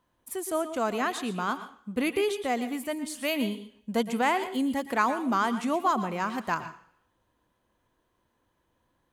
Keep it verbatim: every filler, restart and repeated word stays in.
ઓગણીસો ચોર્યાસીમાં British television શ્રેણી the jewel in the ક્રાઉનમાં જોવા મળ્યા હતા.